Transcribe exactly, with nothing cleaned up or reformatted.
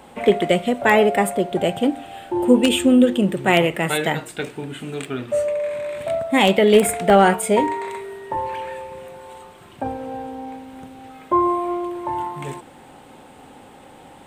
একটু দেখেন পায়ের কাজটা একটু দেখেন, খুবই সুন্দর কিন্তু পায়ের কাজটা, কাজটা খুবই সুন্দর করে দিয়েছে। হ্যাঁ, এটা লেস দেওয়া আছে,